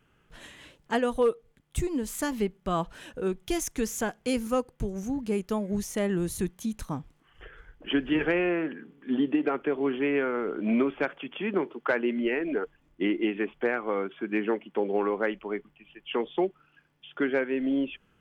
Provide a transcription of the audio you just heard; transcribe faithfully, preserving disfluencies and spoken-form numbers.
Alors, euh, tu ne savais pas. Euh, qu'est-ce que ça évoque pour vous, Gaëtan Roussel, ce titre ? Je dirais l'idée d'interroger euh, nos certitudes, en tout cas les miennes, et, et j'espère euh, ceux des gens qui tendront l'oreille pour écouter cette chanson. Ce que j'avais mis